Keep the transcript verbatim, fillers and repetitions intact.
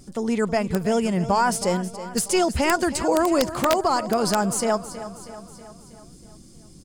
at the Leader Bank Pavilion in Boston. The Steel Panther Tour with Crowbot goes on sale